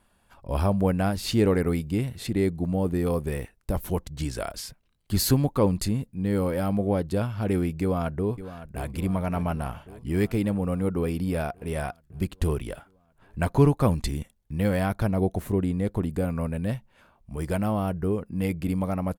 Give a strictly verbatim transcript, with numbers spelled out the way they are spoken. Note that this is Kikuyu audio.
o hamwe na ciĩrorero ingĩ cirĩ ngumo thĩ yothe ta Fort Jesus. Kisumu County nĩyo ya mũgwanja harĩ ũingĩ wa andũ na ngiri magana mana, yũĩkaine mũno nĩ ũndũ wa iria rĩa Victoria. Nakuru County nĩyo ya kana gũkũ bũrũri-inĩ kũringana na ũnene, mũigana wa andũ nĩ ngiri magana